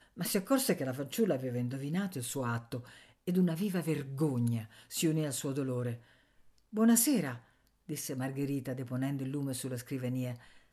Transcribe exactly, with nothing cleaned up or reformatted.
ma si accorse che la fanciulla aveva indovinato il suo atto ed una viva vergogna si unì al suo dolore. «Buonasera», disse Margherita deponendo il lume sulla scrivania.